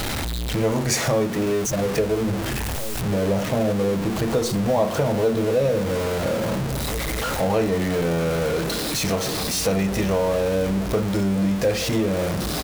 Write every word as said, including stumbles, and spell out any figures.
J'avoue que ça aurait été, ça aurait été relou. L'enfant aurait été précoce, mais bon, après, en vrai de vrai, euh, en vrai, il y a eu. Euh, si, genre, si ça avait été genre euh, le pote de, de Itachi. Euh,